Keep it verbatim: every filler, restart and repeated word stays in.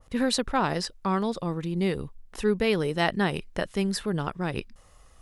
To her surprise, Arnold already knew, through Bailey that night, that things were not right.